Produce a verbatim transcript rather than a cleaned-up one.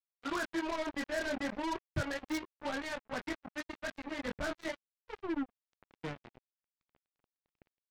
Loué puis moi, on dit rendez-vous samedi pour aller à Poitiers pour faire une famille.